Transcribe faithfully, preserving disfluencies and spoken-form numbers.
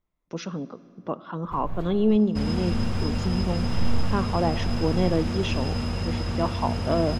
不是很不很好，可能因为你们那有精通，它好歹是国内的一手，就是比较好的